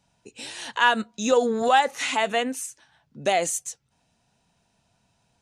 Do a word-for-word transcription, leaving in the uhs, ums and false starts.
Um, you're worth heaven's best.